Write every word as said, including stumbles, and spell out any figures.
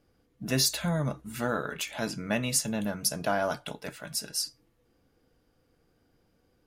This term "verge" has many synonyms and dialectal differences.